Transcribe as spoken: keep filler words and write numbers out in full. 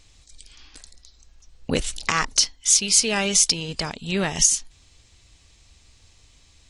with at c c i s d dot u s